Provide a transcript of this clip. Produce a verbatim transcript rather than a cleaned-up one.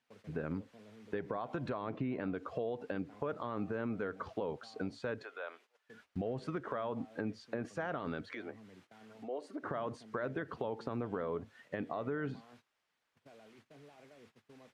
them. They brought the donkey and the colt and put on them their cloaks and said to them, most of the crowd, and, and sat on them, excuse me. Most of the crowd spread their cloaks on the road, and others